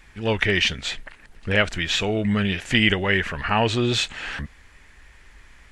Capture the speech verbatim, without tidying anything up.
locations. They have to be so many feet away from houses.